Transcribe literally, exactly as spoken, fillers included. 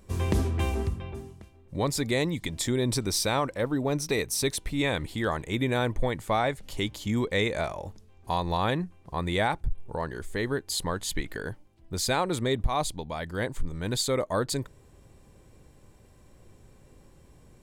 Once again, you can tune into The Sound every Wednesday at six p.m. here on eighty-nine point five K Q A L. Online, on the app, or on your favorite smart speaker. The Sound is made possible by a grant from the Minnesota Arts and